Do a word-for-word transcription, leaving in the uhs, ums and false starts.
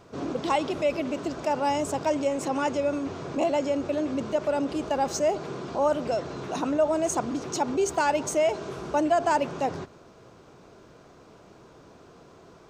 मिठाई के पैकेट वितरित कर रहे हैं सकल जैन समाज एवं महिला जैन प्लेन विद्यापुरम की तरफ से। और हम लोगों ने छब्बीस तारीख से पंद्रह तारीख तक